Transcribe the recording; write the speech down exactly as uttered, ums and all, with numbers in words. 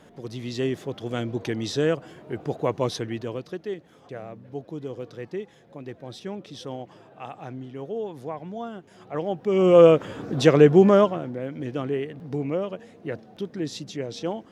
Pour diviser, il faut trouver un bouc émissaire, et pourquoi pas celui des retraités. Il y a beaucoup de retraités qui ont des pensions qui sont à, à mille euros, voire moins. Alors on peut euh, dire les boomers, mais, mais dans les boomers, il y a toutes les situations.